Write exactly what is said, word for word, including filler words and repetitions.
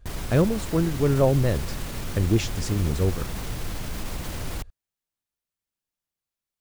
I almost wondered what it all meant, and wished the scene was over.